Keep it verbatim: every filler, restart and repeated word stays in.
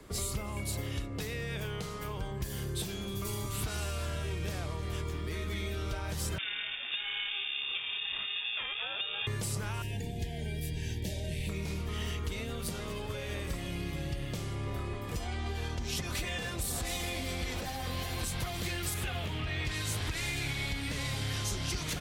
Slots their own to find out that maybe life's not, it's not worth what he gives away. You can see that his broken soul is bleeding, so you can